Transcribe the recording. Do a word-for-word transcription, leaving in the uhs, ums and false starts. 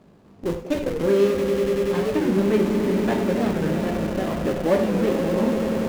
Well, typically, I can't remember the fact that the body weight, you know,